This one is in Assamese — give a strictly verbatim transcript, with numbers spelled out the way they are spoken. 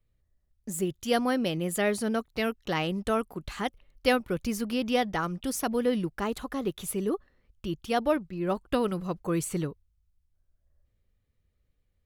যেতিয়া মই মেনেজাৰজনক তেওঁৰ ক্লায়েণ্টৰ কোঠাত তেওঁৰ প্ৰতিযোগীয়ে দিয়া দামটো চাবলৈ লুকাই থকা দেখিছিলোঁ তেতিয়া বৰ বিৰক্ত অনুভৱ কৰিছিলোঁ।